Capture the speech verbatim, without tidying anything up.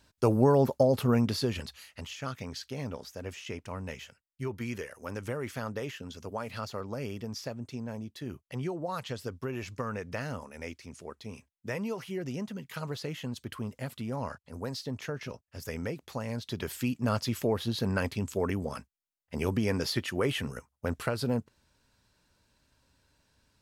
the world-altering decisions and shocking scandals that have shaped our nation. You'll be there when the very foundations of the White House are laid in seventeen ninety-two, and you'll watch as the British burn it down in eighteen fourteen. Then you'll hear the intimate conversations between F D R and Winston Churchill as they make plans to defeat Nazi forces in nineteen forty-one. And you'll be in the Situation Room when President